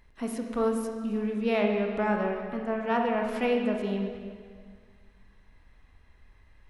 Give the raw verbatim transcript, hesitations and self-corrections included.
I suppose you revere your brother and are rather afraid of him.